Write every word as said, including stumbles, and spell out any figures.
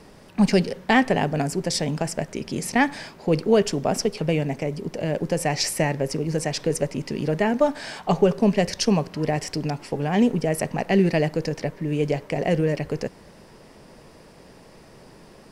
Úgyhogy általában az utasaink azt vették észre, hogy olcsóbb az, hogyha bejönnek egy utazás szervező vagy utazás közvetítő irodába, ahol komplett csomagtúrát tudnak foglalni, ugye ezek már előre lekötött repülőjegyekkel, előre lekötött